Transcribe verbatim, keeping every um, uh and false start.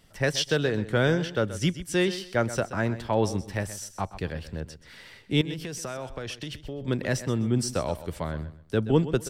Teststelle in Köln statt siebzig ganze tausend Tests abgerechnet. Ähnliches sei auch bei Stichproben in Essen und Münster aufgefallen. Der Bund bezahlt